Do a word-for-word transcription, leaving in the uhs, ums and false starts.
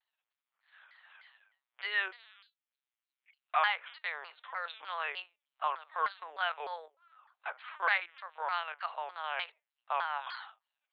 This I experienced personally on a personal level. I prayed for Veronica all night. Uh,